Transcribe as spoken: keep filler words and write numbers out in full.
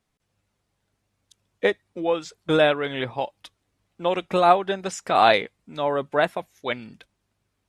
It was glaringly hot; not a cloud in the sky, nor a breath of wind.